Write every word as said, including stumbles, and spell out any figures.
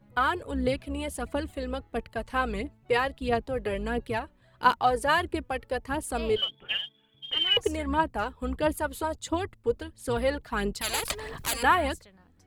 आन उल्लेखनीय सफल फिल्मक पटकथामे प्यार किया तो डरना क्या आ औजार के पटकथा सम्मिलित अछि। फिल्मक निर्माता हुनकर सबसँ छोट पुत्र सोहेल खान छलथि आ नायक